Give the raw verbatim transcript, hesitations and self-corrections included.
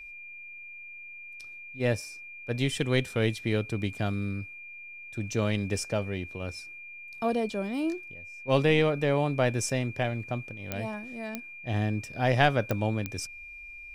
Yes, but you should wait for H B O to become to join Discovery Plus. Oh, they're joining? Yes. Well, they are they're owned by the same parent company, right? Yeah, yeah. And I have at the moment this